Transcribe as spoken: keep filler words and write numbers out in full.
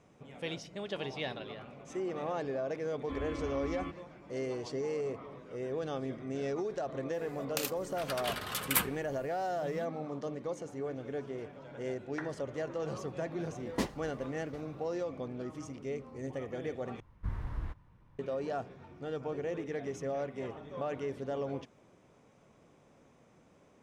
Felicidad, mucha felicidad en realidad. Sí, más vale, la verdad que no lo puedo creer yo todavía. Eh, llegué, eh, bueno, a mi, mi debut, a aprender un montón de cosas, a mis primeras largadas, digamos, un montón de cosas y bueno, creo que eh, pudimos sortear todos los obstáculos y bueno, terminar con un podio, con lo difícil que es en esta categoría cuarenta. Todavía no lo puedo creer y creo que se va a ver que, va a haber que disfrutarlo mucho.